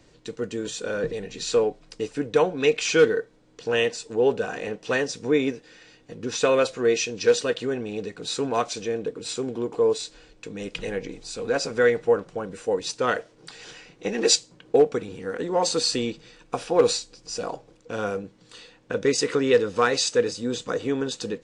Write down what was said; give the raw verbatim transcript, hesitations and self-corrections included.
to produce uh, energy. So if you don't make sugar, plants will die. And plants breathe and do cell respiration just like you and me. They consume oxygen, they consume glucose to make energy. So that's a very important point before we start. And in this opening here, you also see a photocell. Um, uh, basically a device that is used by humans to, de